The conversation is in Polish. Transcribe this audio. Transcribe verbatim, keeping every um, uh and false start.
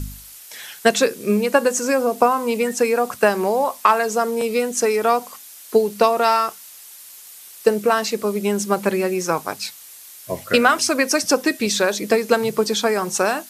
Znaczy, mnie ta decyzja złapała mniej więcej rok temu, ale za mniej więcej rok, półtora ten plan się powinien zmaterializować. Okay. I mam w sobie coś, co ty piszesz i to jest dla mnie pocieszające,